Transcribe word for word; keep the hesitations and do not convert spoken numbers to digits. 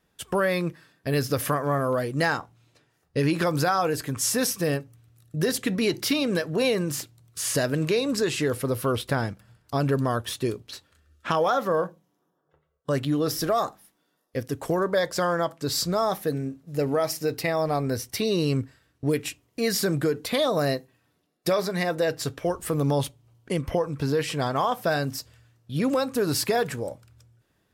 spring and is the front runner right now. If he comes out as consistent, this could be a team that wins seven games this year for the first time under Mark Stoops. However, like you listed off, if the quarterbacks aren't up to snuff and the rest of the talent on this team, which is some good talent, doesn't have that support from the most important position on offense, you went through the schedule.